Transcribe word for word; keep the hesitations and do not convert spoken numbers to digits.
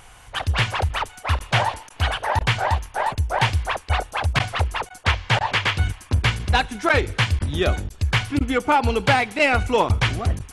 Doctor Dre. Yo. Seems to be a problem on the back dance floor. What?